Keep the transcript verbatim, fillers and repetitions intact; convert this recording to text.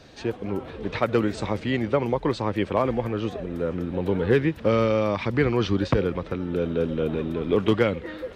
شايف انه الاتحاد الدولي للصحفيين يتضامن مع كل الصحفيين في العالم، واحنا جزء من المنظومه هذه. حبينا نوجه رساله مثلا الاردوغان